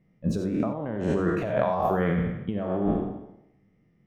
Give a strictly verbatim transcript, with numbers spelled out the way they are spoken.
And so the owners were kept offering, you know,